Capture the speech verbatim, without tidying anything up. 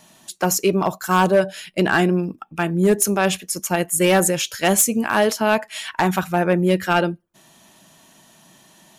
dass eben auch gerade in einem, bei mir zum Beispiel zurzeit sehr, sehr stressigen Alltag, einfach weil bei mir gerade